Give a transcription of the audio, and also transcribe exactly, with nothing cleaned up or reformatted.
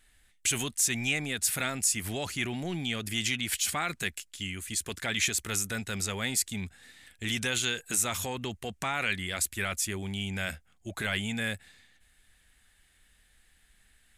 Przywódcy Niemiec, Francji, Włoch i Rumunii odwiedzili w czwartek Kijów i spotkali się z prezydentem Zełenskim. Liderzy Zachodu poparli aspiracje unijne Ukrainy.